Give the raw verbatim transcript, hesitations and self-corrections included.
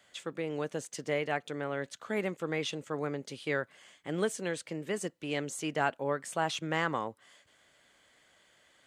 for being with us today, Doctor Miller. It's great information for women to hear, and listeners can visit bmc.org slash mammo.